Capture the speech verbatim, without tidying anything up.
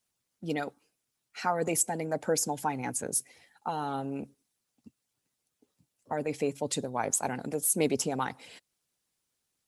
you know, how are they spending their personal finances? Um, are they faithful to their wives? I don't know. That's maybe T M I.